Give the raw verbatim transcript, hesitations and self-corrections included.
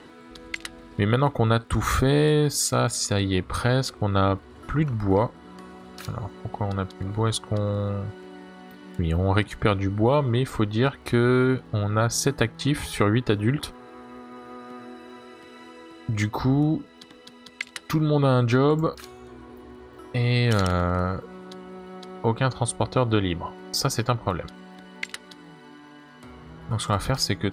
Mais maintenant qu'on a tout fait, ça, ça y est presque, on a plus de bois. Alors pourquoi on a plus de bois? Est-ce qu'on... Oui, on récupère du bois, mais il faut dire que on a sept actifs sur huit adultes. Du coup, tout le monde a un job et euh, aucun transporteur de libre. Ça, c'est un problème. Donc ce qu'on va faire, c'est que